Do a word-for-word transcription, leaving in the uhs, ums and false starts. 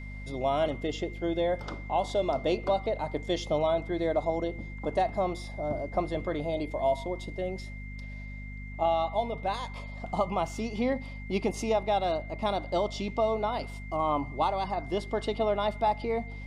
the line and fish it through there. Also my bait bucket, I could fish the line through there to hold it, but that comes uh, comes in pretty handy for all sorts of things. Uh, on the back of my seat here, you can see I've got a, a kind of El Cheapo knife. Um, why do I have this particular knife back here?